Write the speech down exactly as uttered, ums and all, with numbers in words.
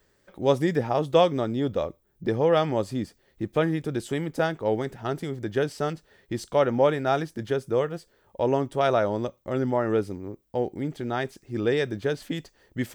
Was Lee the house dog? Not new dog. The whole ram was his. He plunged into the swimming tank or went hunting with the judge's sons. He scored a morning Alice, the judge's daughters, or long twilight on early morning resume. On winter nights, he lay at the judge's feet before